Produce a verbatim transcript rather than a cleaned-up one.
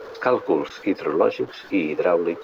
càlculs hidrològics i hidràulics